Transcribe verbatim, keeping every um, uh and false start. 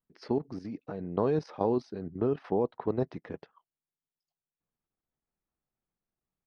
zog sie ein neues Haus in Milford, Connecticut.